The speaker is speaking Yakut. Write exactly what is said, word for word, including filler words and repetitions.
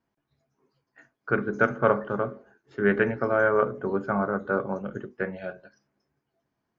Кыргыттар хорохторо, Света Николаева тугу саҥарарда ону үтүктэн иһэллэр